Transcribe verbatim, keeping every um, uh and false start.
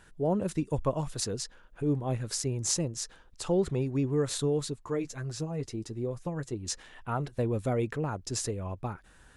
One of the upper officers, whom I have seen since, told me we were a source of great anxiety to the authorities, and they were very glad to see our back.